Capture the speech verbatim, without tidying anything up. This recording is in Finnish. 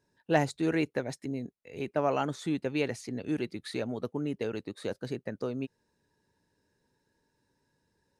lähestyy riittävästi, niin ei tavallaan ole syytä viedä sinne yrityksiä muuta kuin niitä yrityksiä, jotka sitten toimii